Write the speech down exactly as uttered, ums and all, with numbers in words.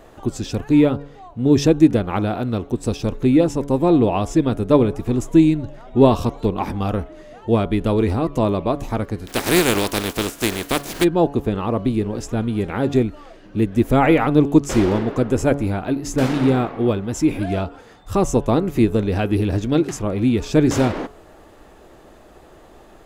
القدس الشرقية، مشددا على أن القدس الشرقية ستظل عاصمة دولة فلسطين وخط أحمر. وبدورها طالبت حركة التحرير الوطني الفلسطيني فتح بموقف عربي وإسلامي عاجل للدفاع عن القدس ومقدساتها الإسلامية والمسيحية، خاصة في ظل هذه الهجمة الإسرائيلية الشرسة